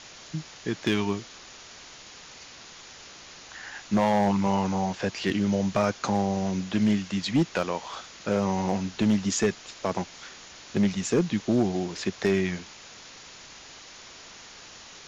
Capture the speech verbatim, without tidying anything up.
était heureux. Non, non, non, en fait, j'ai eu mon bac en deux mille dix-huit, alors, euh, en deux mille dix-sept, pardon, deux mille dix-sept, du coup, c'était